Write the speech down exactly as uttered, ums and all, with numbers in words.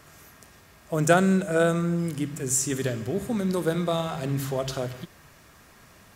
Und dann ähm, gibt es hier wieder in Bochum im November einen Vortrag